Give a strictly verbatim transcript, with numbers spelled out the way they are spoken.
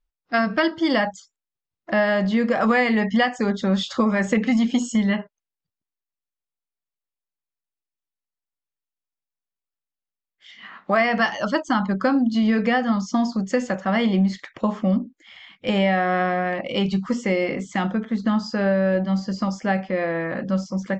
Euh, pas le Pilate. Euh, du yoga. Ouais, le Pilate, c'est autre chose, je trouve. C'est plus difficile. Ouais, bah, en fait, c'est un peu comme du yoga dans le sens où, tu sais, ça travaille les muscles profonds. Et, euh, et du coup, c'est, c'est un peu plus dans ce, dans ce sens-là que, dans ce sens-là